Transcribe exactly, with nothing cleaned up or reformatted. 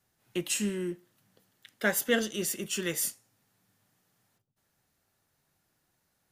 et tu t'asperges et, et tu laisses.